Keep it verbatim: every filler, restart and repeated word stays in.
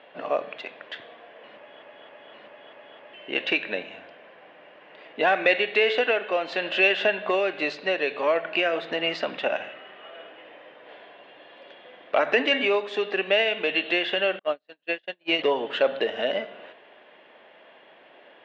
an object. ये ठीक नहीं है। यहाँ मेडिटेशन और कंसंट्रेशन को जिसने रिकॉर्ड किया उसने नहीं समझा है। पतंजलि योग सूत्र में मेडिटेशन और कंसंट्रेशन ये दो शब्द हैं